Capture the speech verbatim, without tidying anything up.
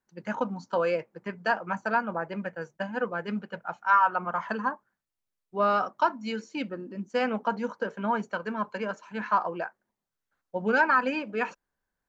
بتاخد مستويات، بتبدأ مثلًا وبعدين بتزدهر وبعدين بتبقى في أعلى مراحلها، وقد يصيب الإنسان وقد يخطئ في إن هو يستخدمها بطريقة صحيحة أو لأ، وبناءً عليه بيحصل